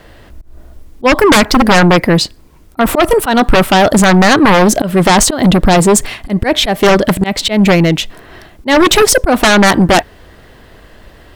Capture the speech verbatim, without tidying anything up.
Welcome back to the Groundbreakers. Our fourth and final profile is on Matt Moles of Rivasto Enterprises and Brett Sheffield of Next Gen Drainage. Now we chose to profile Matt and Brett